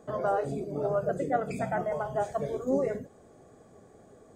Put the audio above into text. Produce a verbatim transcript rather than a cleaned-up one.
Bawa ibu, tapi kalau misalkan memang nggak keburu ya